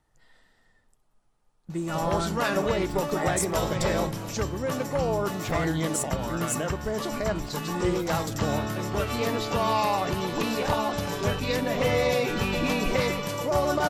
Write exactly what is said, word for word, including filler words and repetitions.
Beyond horse ran away, broke a wagon off a hill. Sugar in the gourd and Charlie in the barn. I never been so happy since the day I was born. And turkey in the straw, hee hee haw. Turkey in the hay, hee hee hay. Roll 'em up.